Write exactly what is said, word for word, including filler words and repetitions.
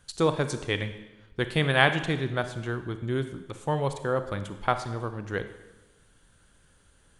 Still hesitating, there came an agitated messenger with news that the foremost aeroplanes were passing over Madrid.